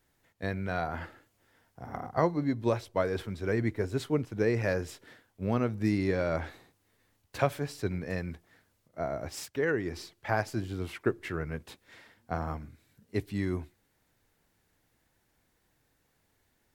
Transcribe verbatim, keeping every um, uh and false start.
And uh, uh, I hope you'll be blessed by this one today, because this one today has one of the uh, toughest and, and uh, scariest passages of Scripture in it. Um, if you